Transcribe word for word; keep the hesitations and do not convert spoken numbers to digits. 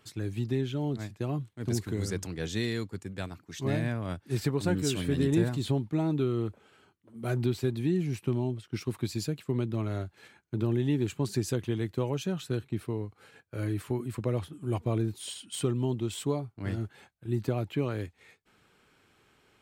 la vie des gens, ouais. et cetera. Ouais, parce Donc, que vous êtes engagé aux côtés de Bernard Kouchner. Ouais. Et c'est pour ça que je fais des livres qui sont pleins de, bah, de cette vie, justement, parce que je trouve que c'est ça qu'il faut mettre dans, la, dans les livres. Et je pense que c'est ça que les lecteurs recherchent. C'est-à-dire qu'il faut, euh, il faut, il faut pas leur, leur parler seulement de soi. Oui. Hein. La littérature est...